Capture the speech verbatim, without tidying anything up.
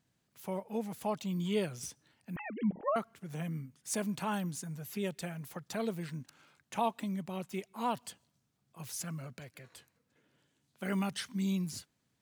for over fourteen years and worked with him seven times in the theater and for television, talking about the art of Samuel Beckett very much means